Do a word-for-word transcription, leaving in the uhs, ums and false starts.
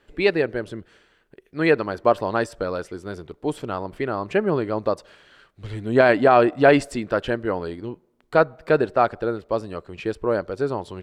piedienu, piemēram, nu, iedomājies, Barcelona aizspēlēs līdz, nezinu, tur pusfinālam, finālam, Čempionlīgā un tāds, blin, nu, jā, jā, jā izcīna tā Čempionlīga. Nu, kad, kad ir tā, ka treneris paziņo, ka viņš ies projām pēc sezonas un